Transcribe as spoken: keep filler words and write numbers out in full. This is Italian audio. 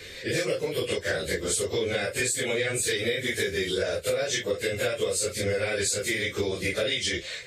Ed è un racconto toccante questo, con testimonianze inedite del tragico attentato al Satimerale satirico di Parigi,